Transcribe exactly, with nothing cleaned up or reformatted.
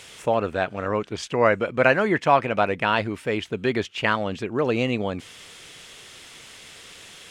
thought of that when I wrote the story. But but I know you're talking about a guy who faced the biggest challenge that really anyone